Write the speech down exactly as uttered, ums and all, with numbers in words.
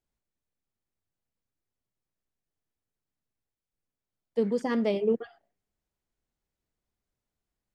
Từ Busan về luôn.